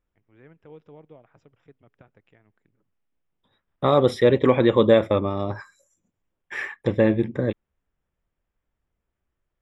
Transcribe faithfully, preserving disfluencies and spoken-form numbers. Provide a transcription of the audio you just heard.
وزي ما انت قلت برضو على حسب الخدمة بتاعتك يعني وكده. اه بس يا ريت الواحد ياخد اعفاء ما انت فاهم انت.